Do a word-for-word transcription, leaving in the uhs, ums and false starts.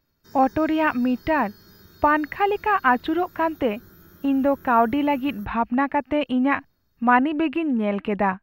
Auto ᱨᱮᱭᱟᱜ metre ᱯᱟᱱᱠᱷᱟ ᱞᱮᱠᱟ ᱟᱹᱪᱩᱨᱚᱜ ᱠᱟᱱᱛᱮ ᱤᱧ ᱫᱚ ᱠᱟᱹᱣᱰᱤ ᱞᱟᱹᱜᱤᱫ ᱵᱷᱟᱵᱽᱱᱟ ᱠᱟᱛᱮ ᱤᱧᱟᱹᱜ ᱢᱟᱹᱱᱤᱵᱮᱜᱤᱧ ᱧᱮᱞ ᱠᱮᱫᱟ ᱾